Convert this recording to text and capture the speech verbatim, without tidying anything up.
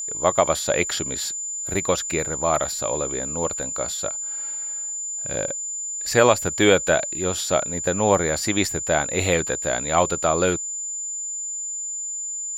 vakavassa eksymisrikoskierrevaarassa olevien nuorten kanssa sellaista työtä, jossa niitä nuoria sivistetään, eheytetään ja autetaan löytämään